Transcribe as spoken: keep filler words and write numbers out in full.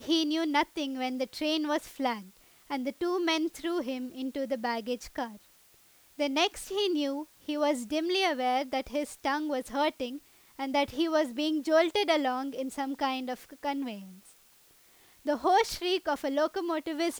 He knew nothing when the train was flagged, and the two men threw him into the baggage car. The next he knew, he was dimly aware that his tongue was hurting and that he was being jolted along in some kind of conveyance. The hoarse shriek of a locomotivist's